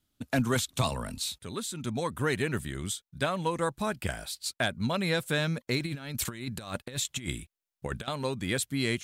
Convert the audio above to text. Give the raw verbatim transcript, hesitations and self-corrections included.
and risk tolerance. To listen to more great interviews, download our podcasts at money f m eight nine three dot s g or download the S B H